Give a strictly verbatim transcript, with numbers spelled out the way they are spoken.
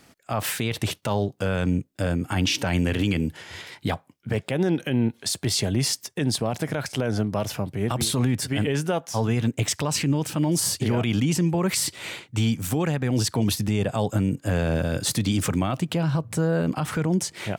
à veertigtal um, um, Einstein-ringen. Ja. Wij kennen een specialist in zwaartekrachtlenzen, Bart van Peer. Absoluut. Wie, wie is dat? Alweer een ex-klasgenoot van ons, ja. Jori Liesenborgs, die voor hij bij ons is komen studeren al een uh, studie informatica had uh, afgerond. Ja.